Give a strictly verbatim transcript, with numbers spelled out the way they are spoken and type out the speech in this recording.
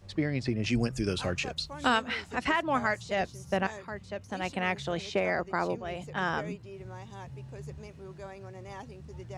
experiencing as you went through those hardships? Um, I've had more hardships than I, hardships than I can actually share, probably. Um,